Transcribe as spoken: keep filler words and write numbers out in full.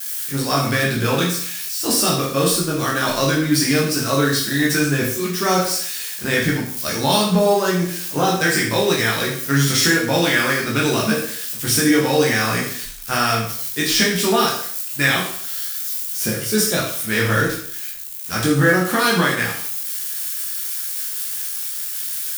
There's a lot of abandoned buildings. Still some, but most of them are now other museums and other experiences. They have food trucks, and they have people like lawn bowling. A lot. Of, there's a bowling alley. There's just a straight up bowling alley in the middle of it, the Presidio Bowling Alley. Um, it's changed a lot. Now, San Francisco, you may have heard, not doing great on crime right now.